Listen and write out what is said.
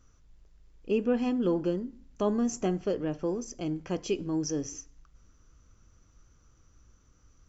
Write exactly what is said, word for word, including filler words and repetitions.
Abraham Logan, Thomas Stamford Raffles and Catchick Moses